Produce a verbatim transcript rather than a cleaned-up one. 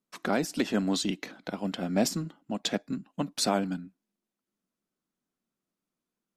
Geistliche Musik, darunter Messen, Motetten und Psalmen.